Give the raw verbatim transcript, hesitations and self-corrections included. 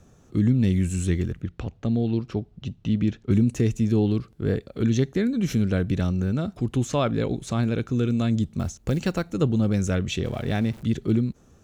ölümle yüz yüze gelir. Bir patlama olur, çok ciddi bir ölüm tehdidi olur ve öleceklerini düşünürler bir anlığına. Kurtulsalar bile o sahneler akıllarından gitmez. Panik Atak'ta da buna benzer bir şey var. Yani bir ölüm